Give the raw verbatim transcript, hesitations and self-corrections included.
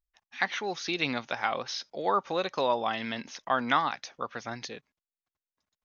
Actual seating of the House or political alignments are not represented.